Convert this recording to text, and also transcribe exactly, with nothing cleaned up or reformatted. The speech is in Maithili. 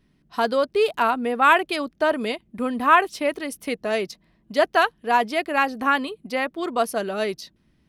हदोती आ मेवाड़ के उत्तरमे ढूंढाड़ क्षेत्र स्थित अछि जतय राज्यक राजधानी जयपुर बसल अछि।